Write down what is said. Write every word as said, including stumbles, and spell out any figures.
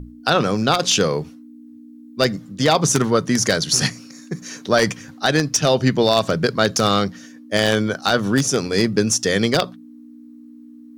I don't know, not show. Like the opposite of what these guys are saying. Like, I didn't tell people off. I bit my tongue. And I've recently been standing up